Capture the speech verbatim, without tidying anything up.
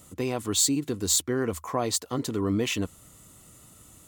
they have received of the Spirit of Christ unto the remission of